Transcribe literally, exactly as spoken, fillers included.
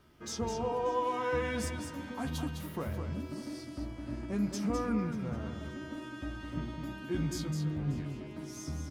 Toys! I took friends and turned them into mutants.